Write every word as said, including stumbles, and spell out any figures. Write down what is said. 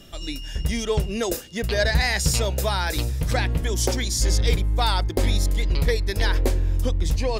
You don't know, you better ask somebody. Crackville streets since eighty-five, the beast getting paid tonight. Hookers, drawers.